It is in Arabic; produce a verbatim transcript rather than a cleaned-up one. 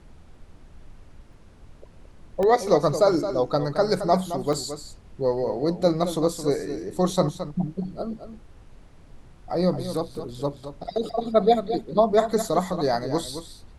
هو بس لو كان سأل، لو كان كلف نفسه بس و- و- وادى لنفسه بس فرصة إنه يسأل. ايوه بالظبط بالظبط. هو بيحكي، هو بيحكي الصراحة يعني. بص،